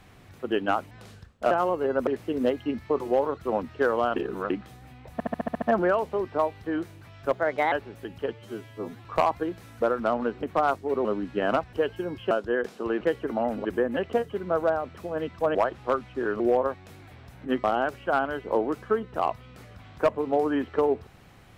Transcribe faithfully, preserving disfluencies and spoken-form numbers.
but did not. Uh, then about fifteen, eighteen-foot water throwing Carolina rigs. And we also talked to a couple of guys that catches some crappie, better known as five-foot in Louisiana, catching them shot there at Toledo, catching them on the bend. They're catching them around twenty, twenty white perch here in the water. Five shiners over treetops. A couple more of these cold